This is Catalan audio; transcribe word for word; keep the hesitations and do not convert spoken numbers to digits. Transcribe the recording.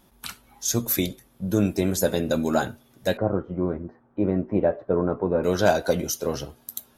Sóc fill d'un temps de venda ambulant, de carros lluents i ben tirats per una poderosa haca llustrosa.